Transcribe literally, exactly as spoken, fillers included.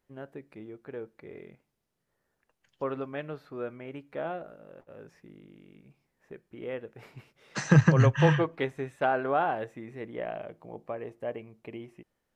Fíjate que yo creo que por lo menos Sudamérica así se pierde. O lo poco que se salva, así sería como para estar en crisis.